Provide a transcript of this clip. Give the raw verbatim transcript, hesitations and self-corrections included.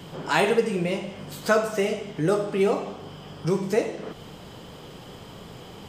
आयुर्वेदिक में सबसे लोकप्रिय रूप से